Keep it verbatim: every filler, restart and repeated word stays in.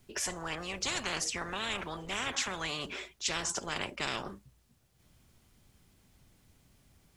And when you do this, your mind will naturally just let it go.